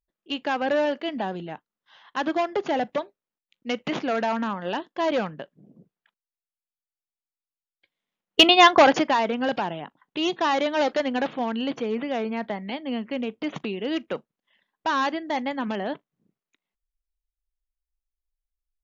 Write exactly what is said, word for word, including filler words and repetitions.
ഈ കവറുകൾക്ക് ഉണ്ടാവില്ല. അതുകൊണ്ട് ചിലപ്പം നെറ്റ് സ്ലോ ഡൗൺ ആവാനുള്ള കാര്യമുണ്ട്. ഇനി ഞാൻ കുറച്ച് കാര്യങ്ങൾ പറയാം. ഈ കാര്യങ്ങളൊക്കെ നിങ്ങളുടെ ഫോണിൽ ചെയ്ത് കഴിഞ്ഞാൽ തന്നെ നിങ്ങൾക്ക് നെറ്റ് സ്പീഡ് കിട്ടും. അപ്പൊ ആദ്യം തന്നെ നമ്മൾ